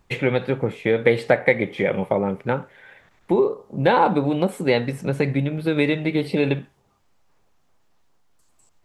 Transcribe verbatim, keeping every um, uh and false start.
beş kilometre koşuyor. beş dakika geçiyor ama falan filan. Bu ne abi, bu nasıl yani? Biz mesela günümüzü verimli geçirelim.